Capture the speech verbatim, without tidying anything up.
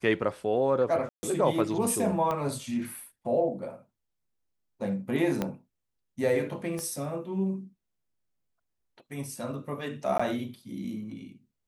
quer ir pra fora. Cara, legal fazer os duas semanas de folga da empresa, e aí eu tô pensando, tô pensando aproveitar aí que